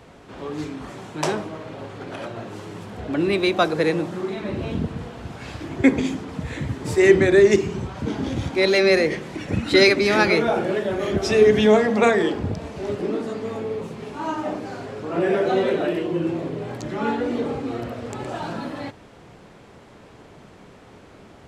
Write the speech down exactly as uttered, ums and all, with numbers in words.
ਬੰਨਣੀ ਪਈ ਪੱਗ ਫਿਰ ਇਹਨੂੰ। ਸੇਬ ਮੇਰੇ ਹੀ, ਕੇਲੇ ਮੇਰੇ। ਸ਼ੇਕ ਪੀਵਾਂਗੇ, ਸ਼ੇਕ ਪੀਵਾਂਗੇ ਬਣਾ ਕੇ।